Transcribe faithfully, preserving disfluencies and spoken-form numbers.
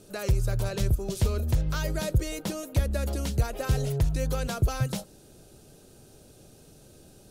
That is a colorful soul. I repeat, together to Gatal. They gonna punch.